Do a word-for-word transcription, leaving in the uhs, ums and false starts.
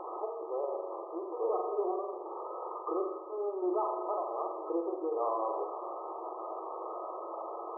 했는데 이 시대 같은 경우는 그렇지가 않잖아요. 그래서 이제 어,